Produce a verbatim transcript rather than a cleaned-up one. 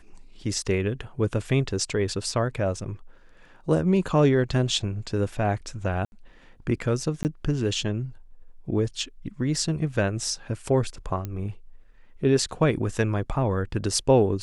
he stated with the faintest trace of sarcasm. Let me call your attention to the fact that, because of the position which recent events have forced upon me, it is quite within my power to dispose